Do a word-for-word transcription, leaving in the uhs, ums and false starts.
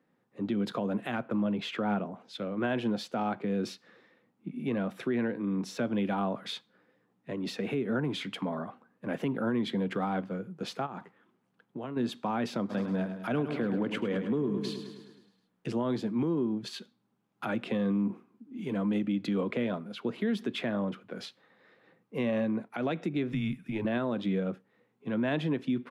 and do what's called an at-the-money straddle. So imagine the stock is, you know, three hundred seventy dollars, and you say, hey, earnings are tomorrow, and I think earnings are going to drive the, the stock. One is buy something that I don't care which way it moves. As long as it moves, I can, you know, maybe do okay on this. Well, here's the challenge with this. And I like to give the, the analogy of, you know, imagine if you